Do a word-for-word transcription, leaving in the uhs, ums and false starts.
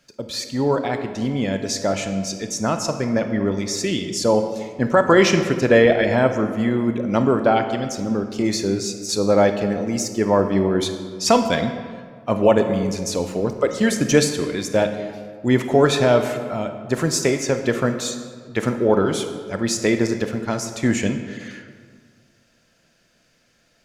obscure academia discussions, it's not something that we really see. So in preparation for today, I have reviewed a number of documents, a number of cases, so that I can at least give our viewers something of what it means and so forth. But here's the gist to it, is that we of course have, uh, different states have different, different orders. Every state has a different constitution.